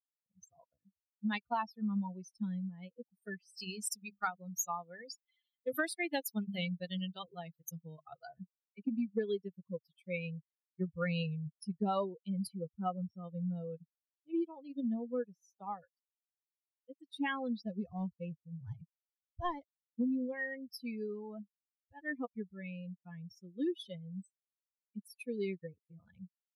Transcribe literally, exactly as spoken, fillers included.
problem solver. In my classroom, I'm always telling my firsties to be problem solvers. In first grade, that's one thing, but in adult life, it's a whole other. It can be really difficult to train your brain to go into a problem-solving mode. Maybe you don't even know where to start. It's a challenge that we all face in life. But when you learn to better help your brain find solutions, it's truly a great feeling.